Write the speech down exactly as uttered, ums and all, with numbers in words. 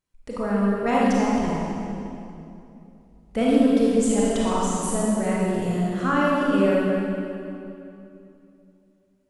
The ground, rat-a-tat-tat. Then he would give his head a toss and send Raggedy Ann high in the air.